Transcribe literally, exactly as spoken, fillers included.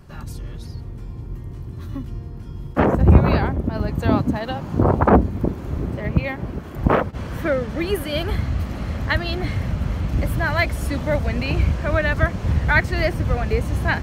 Bastards. So here we are. My legs are all tied up. They're here. Freezing. I mean, it's not like super windy or whatever. Or actually, it's super windy. It's just not